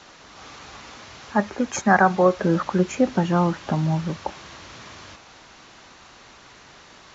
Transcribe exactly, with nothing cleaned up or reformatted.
Отлично работаю, включи, пожалуйста, музыку.